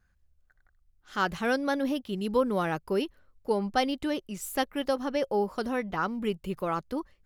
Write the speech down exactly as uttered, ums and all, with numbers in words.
সাধাৰণ মানুহে কিনিব নোৱৰাকৈ কোম্পানীটোৱে ইচ্ছাকৃতভাৱে ঔষধৰ দাম বৃদ্ধি কৰাটো